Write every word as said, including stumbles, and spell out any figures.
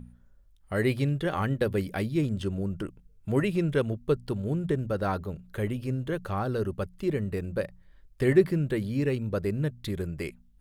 அழிகின்ற ஆண்டவை ஐயைஞ்சு மூன்று மொழிகின்ற முப்பத்து மூன்றென்பதாகுங் கழிகின்ற காலறு பத்திரண்டென்ப தெழுகின்ற ஈரைம்பதெண்ணற்றிருந்தே.